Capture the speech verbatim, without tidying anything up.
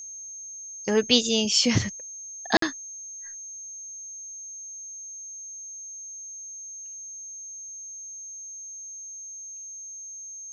就是毕竟学的，